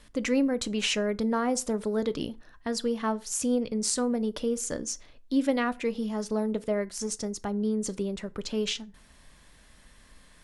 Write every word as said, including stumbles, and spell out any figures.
The dreamer, to be sure, denies their validity, as we have seen in so many cases, even after he has learned of their existence by means of the interpretation.